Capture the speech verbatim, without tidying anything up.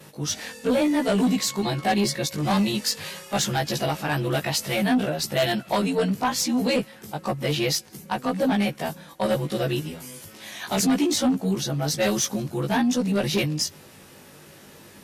plena de lúdics comentaris gastronòmics, personatges de la faràndula que estrenen, reestrenen o diuen passi-ho bé a cop de gest, a cop de maneta o de botó de vídeo. Els matins són curts, amb les veus concordants o divergents.